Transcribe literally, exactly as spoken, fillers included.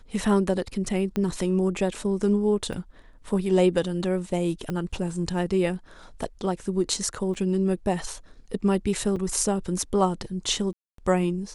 he found that it contained nothing more dreadful than water, for he laboured under a vague and unpleasant idea that, like the witch's cauldron in Macbeth, it might be filled with serpents' blood and children's brains.